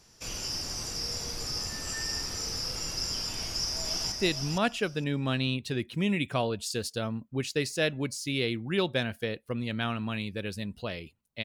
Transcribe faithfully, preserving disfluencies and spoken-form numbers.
Much of the new money to the community college system, which they said would see a real benefit from the amount of money that is in play.